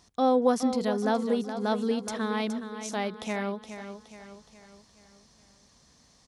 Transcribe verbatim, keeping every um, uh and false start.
Oh, wasn't it a lovely, lovely time? sighed Carol.